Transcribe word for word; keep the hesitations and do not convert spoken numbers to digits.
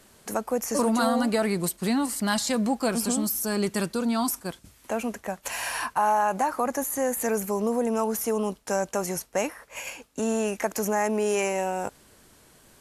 това, което се случва... Романа на Георги Господинов, нашия Букър, mm-hmm. всъщност литературния Оскар. Точно така. А, да, хората се, се развълнували много силно от а, този успех и, както знаем, и е,